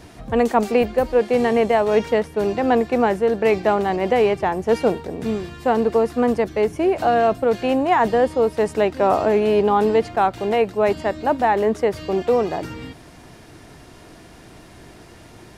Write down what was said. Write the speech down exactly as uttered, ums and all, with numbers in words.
మనం కంప్లీట్గా ప్రోటీన్ అనేది అవాయిడ్ చేస్తుంటే మనకి మజిల్ బ్రేక్ డౌన్ అనేది అయ్యే ఛాన్సెస్ ఉంటుంది. సో అందుకోసం అని చెప్పేసి ప్రోటీన్ని అదర్ సోర్సెస్ లైక్ ఈ నాన్ వెజ్ కాకుండా ఎగ్ వైట్స్ అట్లా బ్యాలెన్స్ చేసుకుంటూ ఉండాలి.